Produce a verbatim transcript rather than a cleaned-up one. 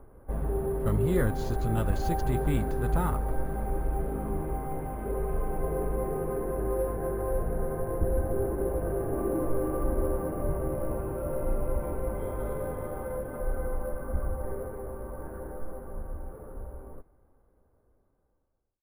From here, it's just another sixty feet to the top.